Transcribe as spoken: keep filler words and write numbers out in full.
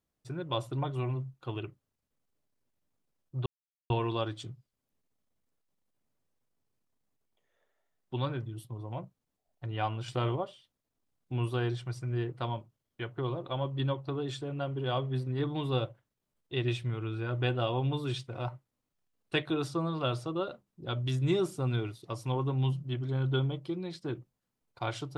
Seni bastırmak zorunda kalırım. Do- doğrular için. Buna ne diyorsun o zaman? Hani yanlışlar var. Muza erişmesini diye tamam yapıyorlar ama bir noktada işlerinden biri abi biz niye muza erişmiyoruz ya? Bedava muz işte. Ah. Tekrar ıslanırlarsa da ya biz niye ıslanıyoruz? Aslında orada muz birbirlerine dönmek yerine işte karşı